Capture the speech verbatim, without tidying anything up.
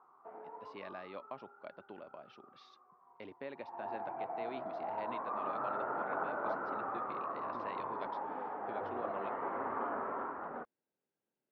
että siellä ei ole asukkaita tulevaisuudessa. Eli pelkästään sen takia, että ei ole ihmisiä, eihän niitä taloja kannata korjata, jotka sitten sinne tyhjille jää. Se ei ole hyväksi, hyväksi luonnolle.